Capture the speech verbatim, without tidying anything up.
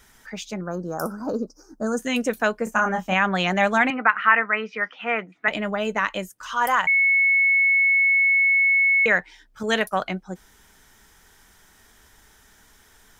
Christian radio, right? They're listening to Focus on the Family, and they're learning about how to raise your kids, but in a way that is caught up here, political implications.